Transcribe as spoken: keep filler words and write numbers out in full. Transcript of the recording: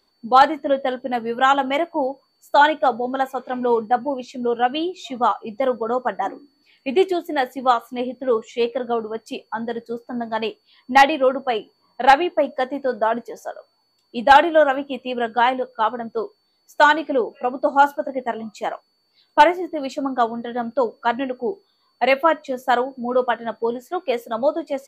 బాధితులు తెలిపిన వివరాల మేరకు స్థానిక బొమ్మల సత్రంలో డబ్బు విషయంలో రవి, శివ ఇద్దరు గొడవ పడ్డారు. ఇది చూసిన శివ స్నేహితుడు శేఖర్ గౌడ్ వచ్చి అందరూ చూస్తుండగానే నడి రోడ్డుపై రవిపై కత్తితో దాడి చేశాడు. ఈ దాడిలో రవికి తీవ్ర గాయాలు కావడంతో స్థానికులు ప్రభుత్వ ఆసుపత్రికి తరలించారు. పరిస్థితి విషమంగా ఉండటంతో కర్నూలుకు రెఫర్ చేశారు. మూడో పట్టణ పోలీసులు కేసు నమోదు చేసి